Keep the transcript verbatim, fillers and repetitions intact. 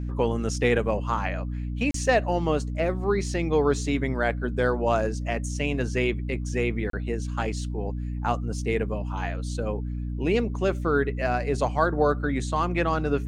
in the state of Ohio. He set almost every single receiving record there was at Saint Xavier, his high school out in the state of Ohio. So Liam Clifford uh, is a hard worker. You saw him get onto the